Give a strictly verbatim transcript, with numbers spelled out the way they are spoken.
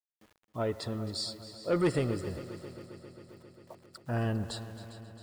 items, everything is there. And